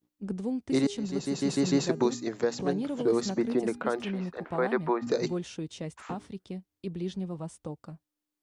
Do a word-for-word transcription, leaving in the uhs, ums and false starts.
Перенести boost investment flows between the countries and further boost the большую часть Африки и Ближнего Востока.